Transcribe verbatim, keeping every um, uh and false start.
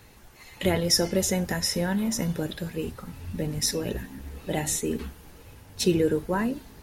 Realizó presentaciones en Puerto Rico, Venezuela, Brasil, Chile, Uruguay